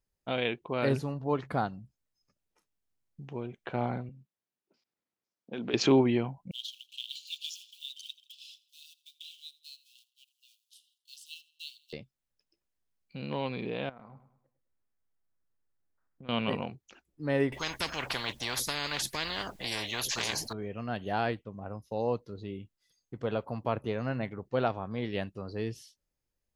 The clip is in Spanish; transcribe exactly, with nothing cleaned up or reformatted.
A ver, Es ¿cuál? un volcán. Volcán. El Vesubio. Sí. No, ni idea. No, no, Eh, no. me di cuenta porque mi tío estaba en España y ellos Sí. pues estuvieron allá y tomaron fotos y, y pues lo compartieron en el grupo de la familia. Entonces,